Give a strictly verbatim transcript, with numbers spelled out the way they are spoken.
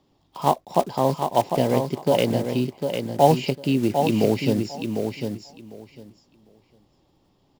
hot hothouse of theoretical energy, all shaky with emotions. emotions.